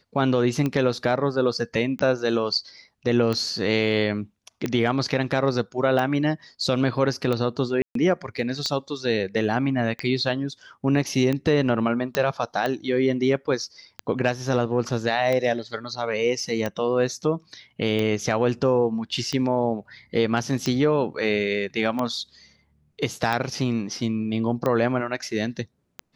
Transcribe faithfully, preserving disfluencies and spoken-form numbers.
cuando dicen que los carros de los setentas, de los, de los, eh, que digamos que eran carros de pura lámina, son mejores que los autos de hoy en día, porque en esos autos de, de lámina de aquellos años, un accidente normalmente era fatal y hoy en día, pues, co- gracias a las bolsas de aire, a los frenos A B S y a todo esto, eh, se ha vuelto muchísimo eh, más sencillo, eh, digamos, estar sin, sin ningún problema en un accidente.